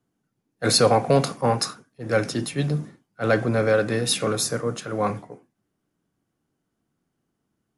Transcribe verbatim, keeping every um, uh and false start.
Elle se rencontre entre et d'altitude à Laguna Verde sur le Cerro Chalhuanco.